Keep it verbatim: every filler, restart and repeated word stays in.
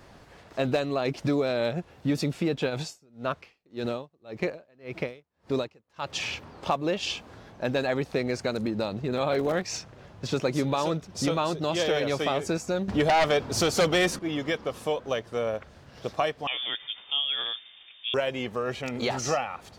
and then like do a, using Fiatchev's N U C, you know, like an A K, do like a touch publish, and then everything is going to be done. You know how it works? It's just like you mount so, so, you mount so, Nostr yeah, yeah, in your so file you, system. You have it. So so basically you get the foot like the the pipeline ready version yes. draft.